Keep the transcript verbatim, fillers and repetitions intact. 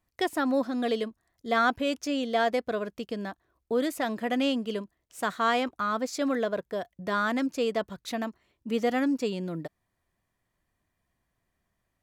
മിക്ക സമൂഹങ്ങളിലും ലാഭേച്ഛയില്ലാതെ പ്രവർത്തിക്കുന്ന ഒരു സംഘടനയെങ്കിലും സഹായം ആവശ്യമുള്ളവർക്ക് ദാനം ചെയ്ത ഭക്ഷണം വിതരണം ചെയ്യുന്നുണ്ട്.